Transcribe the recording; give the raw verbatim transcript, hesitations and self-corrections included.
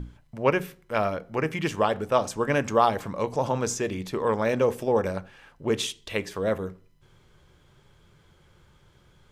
What if uh, what if you just ride with us? We're going to drive from Oklahoma City to Orlando, Florida, which takes forever.